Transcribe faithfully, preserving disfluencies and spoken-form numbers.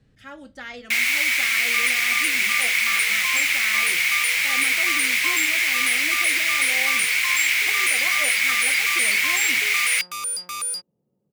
เข้าใจนะมันเข้าใจเวลาที่หญิงอกหักนะเข้าใจแต่มันต้องดีขึ้นเข้าใจไหมไม่ใช่แย่ลงถ้ามีแต่ว่าอกหักแล้วก็สวยขึ้น